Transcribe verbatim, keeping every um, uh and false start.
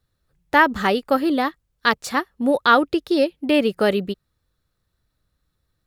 ତା ଭାଇ କହିଲା, ଆଚ୍ଛା ମୁଁ ଆଉ ଟିକିଏ ଡେରି କରିବି ।